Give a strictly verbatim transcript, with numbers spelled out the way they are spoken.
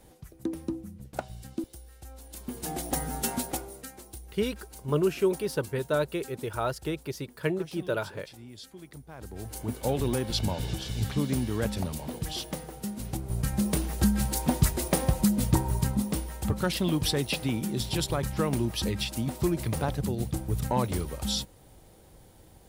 ठीक मनुष्यों की सभ्यता के इतिहास के किसी खंड की तरह है। Percussion Loops H D is just like Drum Loops H D, fully compatible with audio bus.